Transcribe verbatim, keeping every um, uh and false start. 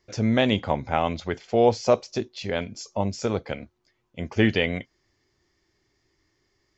to many compounds with four substituents on silicon, including